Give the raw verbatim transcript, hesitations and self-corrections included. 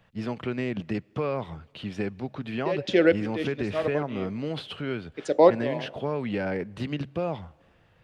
Ils ont cloné des porcs qui faisaient beaucoup de viande et ils ont fait des fermes monstrueuses. Il y en a une, je crois, où il y a dix mille porcs.